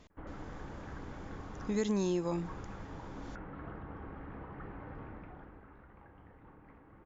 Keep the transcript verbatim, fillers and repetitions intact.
верни его